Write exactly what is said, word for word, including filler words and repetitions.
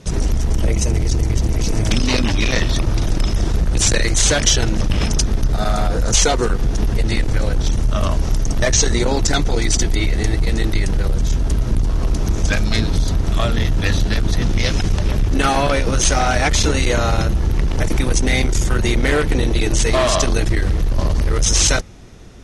Indian village. It's a section, uh, a suburb, Indian village. Oh. Actually, the old temple used to be in, in, in Indian village. That means only residents Indian? No, it was uh, actually, uh, I think it was named for the American Indians that oh. used to live here. Oh. There was a set.